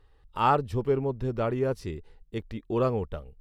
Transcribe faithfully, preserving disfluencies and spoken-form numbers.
আর ঝোপের মধ্যে দাঁড়িয়ে আছে একটি ওরাংওটাং